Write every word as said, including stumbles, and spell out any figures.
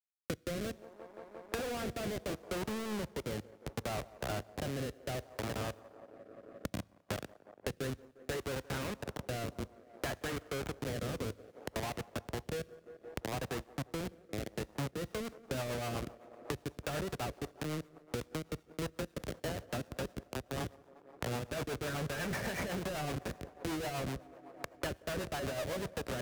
about uh, ten minutes south from now. It's a great little town. Uh, got great service there, with a lot of culture, a lot of great people, and great musicians. So um, this just started about fifteen, fifteen, fifteen years ago. That's uh, that was around then. and um, we um, got started by the orchestra director.